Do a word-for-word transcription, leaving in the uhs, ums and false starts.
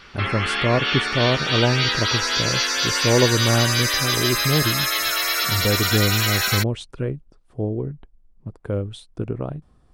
and from star to star along the track of stars, the soul of a man may travel with more ease, and though the journey lies no more straight forward, but curves to the right.